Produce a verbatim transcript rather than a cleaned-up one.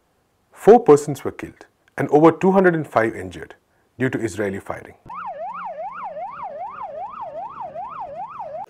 Four persons were killed and over two hundred five injured due to Israeli firing.